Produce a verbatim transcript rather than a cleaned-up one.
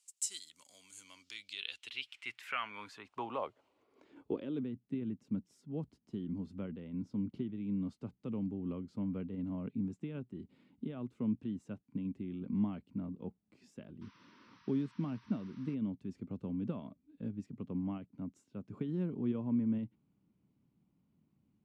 team om hur man bygger ett riktigt framgångsrikt bolag. Och Elevate är lite som ett SWAT-team hos Verdane som kliver in och stöttar de bolag som Verdane har investerat i. I allt från prissättning till marknad och sälj. Och just marknad, det är något vi ska prata om idag. Vi ska prata om marknadsstrategier och jag har med mig